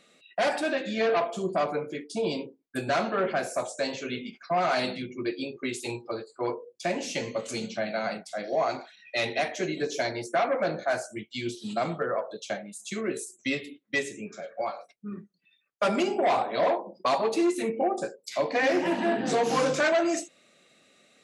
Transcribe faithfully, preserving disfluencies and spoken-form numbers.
After the year of two thousand fifteen, the number has substantially declined due to the increasing political tension between China and Taiwan. And actually, the Chinese government has reduced the number of the Chinese tourists visiting Taiwan. Mm. But meanwhile, bubble tea is important, okay? So for the Taiwanese